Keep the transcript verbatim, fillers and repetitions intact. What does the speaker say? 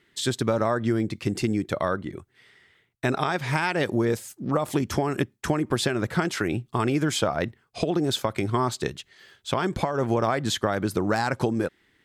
It's just about arguing to continue to argue. And I've had it with roughly twenty percent of the country on either side holding us fucking hostage. So I'm part of what I describe as the radical middle.